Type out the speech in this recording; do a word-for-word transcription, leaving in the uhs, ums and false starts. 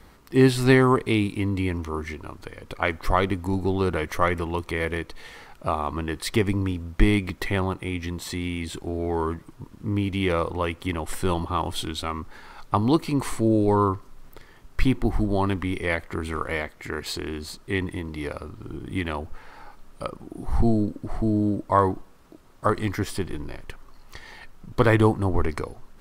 Is there a Indian version of that? I've tried to Google it. I tried to look at it. Um, and it's giving me big talent agencies or media like, you know, film houses. I'm, I'm looking for people who want to be actors or actresses in India, you know, uh, who who are are interested in that. But I don't know where to go.